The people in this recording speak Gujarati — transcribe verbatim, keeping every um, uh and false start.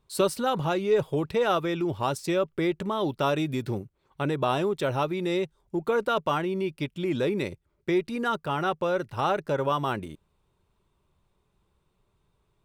સસલાભાઈએ હોઠે આવેલું હાસ્ય પેટમાં ઉતારી દીધું, અને બાંયો ચઢાવીને, ઉકળતા પાણીની કીટલી લઈને, પેટીના કાણા પર ધાર કરવા માંડી.